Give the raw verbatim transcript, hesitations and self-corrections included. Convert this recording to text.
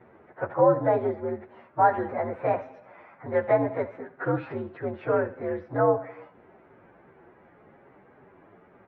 Proposed measures will be modelled and assessed, and their benefits are crucially to ensure there is no